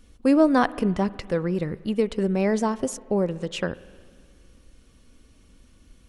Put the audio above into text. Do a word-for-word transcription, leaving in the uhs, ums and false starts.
We will not conduct the reader either to the mayor's office or to the church.